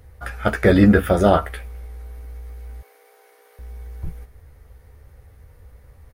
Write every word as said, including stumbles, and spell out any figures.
Hat Gerlinde versagt?